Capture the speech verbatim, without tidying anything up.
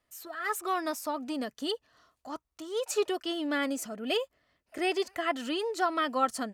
विश्वास गर्न सक्दिनँ कि कति छिटो केही मानिसहरूले क्रेडिट कार्ड ऋण जम्मा गर्छन्।